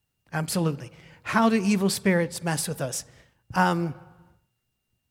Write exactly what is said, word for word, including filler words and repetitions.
Absolutely. How do evil spirits mess with us? Um,